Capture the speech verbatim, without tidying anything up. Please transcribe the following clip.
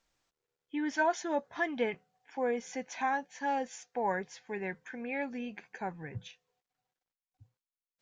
He was also a pundit for Setanta Sports for their Premier League coverage.